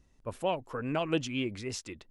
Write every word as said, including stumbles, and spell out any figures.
before chronology existed.